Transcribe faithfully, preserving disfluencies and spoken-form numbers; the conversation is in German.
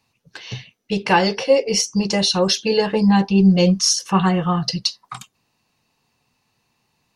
Bigalke ist mit der Schauspielerin Nadine Mentz verheiratet.